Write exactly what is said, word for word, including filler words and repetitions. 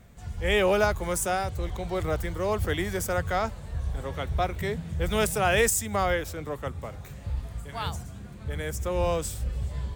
Hey, hola, ¿cómo está todo el combo del Ratin Roll? Feliz de estar acá en Rock al Parque. Es nuestra décima vez en Rock al Parque. En, wow. est- en estos